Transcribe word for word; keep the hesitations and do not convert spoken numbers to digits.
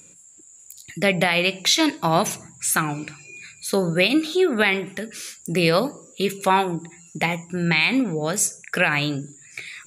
the direction of sound. So when he went there, he found that man was crying.